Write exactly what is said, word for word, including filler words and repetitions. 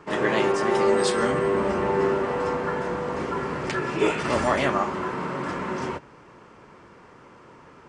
Grenades. Anything in this room? Oh, more ammo.